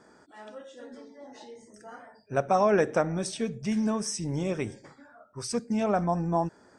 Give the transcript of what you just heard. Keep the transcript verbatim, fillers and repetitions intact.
La parole est à Monsieur Dino Cinieri, pour soutenir l'amendement